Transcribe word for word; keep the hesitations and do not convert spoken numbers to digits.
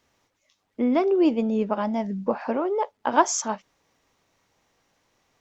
Llan widen yebɣan ad buḥrun ɣas ɣef